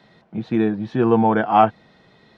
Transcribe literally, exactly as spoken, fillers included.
You see the you see a little more of that